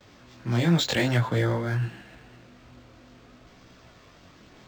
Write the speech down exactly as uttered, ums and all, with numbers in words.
Мое настроение хуевое.